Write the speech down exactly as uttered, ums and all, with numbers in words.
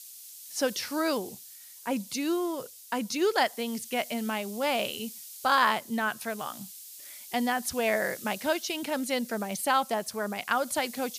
So true. I do, I do let things get in my way, but not for long. And that's where my coaching comes in for myself. That's where my outside coach